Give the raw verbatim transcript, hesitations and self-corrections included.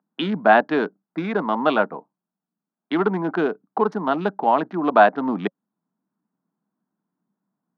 ഈ ബാറ്റ് തീരെ നന്നല്ല കേട്ടോ. ഇവിടെ നിങ്ങൾക്ക് കുറച്ച് നല്ല ക്വാളിറ്റി ഉള്ള ബാറ്റ് ഒന്നും ഇല്ല.